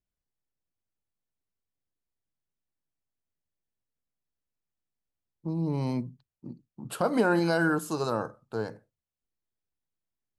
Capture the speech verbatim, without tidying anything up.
嗯，全名儿应该是四个字儿，对。